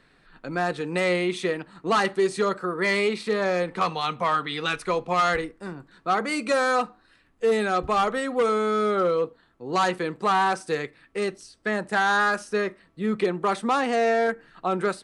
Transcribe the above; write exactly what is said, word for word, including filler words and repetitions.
Imagination, life is your creation. Come on, Barbie, let's go party. Uh, Barbie girl, in a Barbie world. Life in plastic, it's fantastic. You can brush my hair, undress